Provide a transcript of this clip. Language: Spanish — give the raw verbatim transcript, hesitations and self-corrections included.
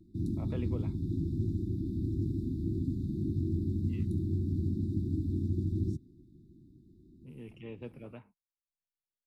la película. ¿Y de qué se trata?